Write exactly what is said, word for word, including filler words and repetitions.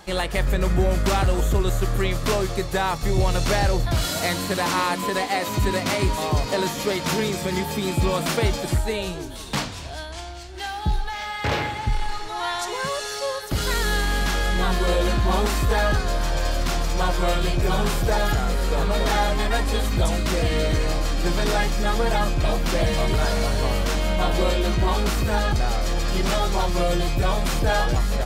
Like F in a warm grotto, solar supreme flow, you could die if you want a battle. N to the I, to the S, to the H. Illustrate dreams when you fiends lost faith, it seems. My world it won't stop. My world it don't stop. I'm alive and I just don't care. Living life now without no fear. My world it won't stop. You know my world it don't stop.